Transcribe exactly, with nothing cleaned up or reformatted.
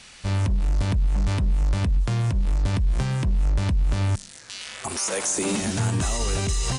I'm sexy and I know it.